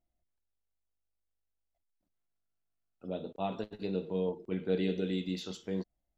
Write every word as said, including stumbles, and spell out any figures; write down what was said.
Vabbè, a parte che dopo quel periodo lì di sospensione